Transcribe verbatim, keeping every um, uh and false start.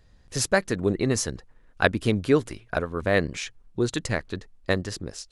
Suspected when innocent, I became guilty out of revenge, was detected and dismissed.